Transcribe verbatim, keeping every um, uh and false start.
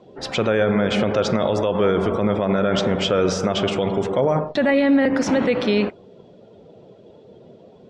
Sprzedajemy świąteczne ozdoby wykonywane ręcznie przez naszych członków koła. Sprzedajemy kosmetyki.